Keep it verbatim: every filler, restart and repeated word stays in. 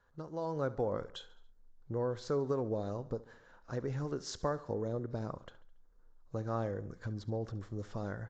Not long I bore it, nor so little while, But I beheld it sparkle round about, Like iron that comes molten from the fire.